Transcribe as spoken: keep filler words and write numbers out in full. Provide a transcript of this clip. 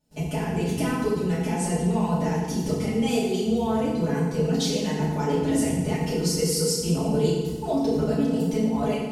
Accade il capo di una casa di moda, Tito Cannelli, muore durante una cena alla quale è presente anche lo stesso Spinori. Molto probabilmente muore